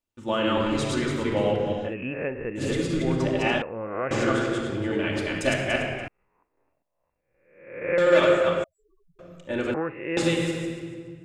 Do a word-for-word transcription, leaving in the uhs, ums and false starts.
Lionel history of football, and it is too important to add on our structures when you're max attack. Fair enough. And of course, is a